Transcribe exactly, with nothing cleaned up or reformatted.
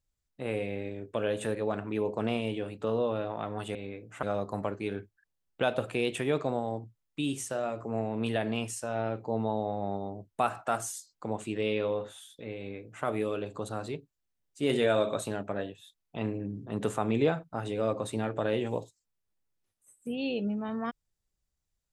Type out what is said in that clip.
eh, por el hecho de que, bueno, vivo con ellos y todo, eh, hemos llegado a compartir platos que he hecho yo, como pizza, como milanesa, como pastas, como fideos, eh, ravioles, cosas así. Sí, he llegado a cocinar para ellos. ¿En, en tu familia has llegado a cocinar para ellos vos? Sí, mi mamá.